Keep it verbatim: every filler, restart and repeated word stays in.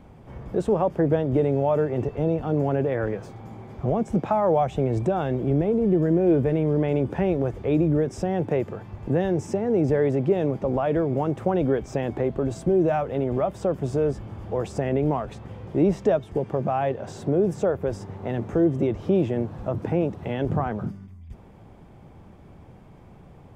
This will help prevent getting water into any unwanted areas. And once the power washing is done, you may need to remove any remaining paint with eighty grit sandpaper. Then sand these areas again with the lighter one twenty grit sandpaper to smooth out any rough surfaces or sanding marks. These steps will provide a smooth surface and improves the adhesion of paint and primer.